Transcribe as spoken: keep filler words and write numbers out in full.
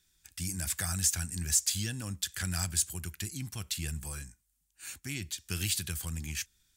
die in Afghanistan investieren und Cannabisprodukte importieren wollen. Bild berichtete von den Gesprächen